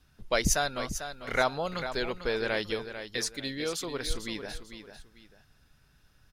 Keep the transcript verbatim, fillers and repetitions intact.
paisano Ramón Otero Pedrayo escribió sobre su vida.